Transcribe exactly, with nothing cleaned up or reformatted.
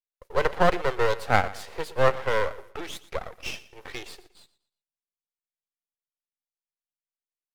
When a party member attacks, his or her boost gauge increases.